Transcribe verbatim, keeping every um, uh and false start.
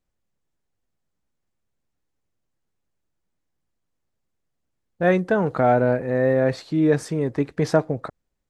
É, então, cara, é, acho que assim, tem que pensar com